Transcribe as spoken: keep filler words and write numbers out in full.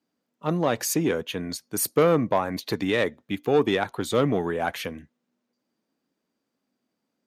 Unlike sea urchins, the sperm binds to the egg before the acrosomal reaction.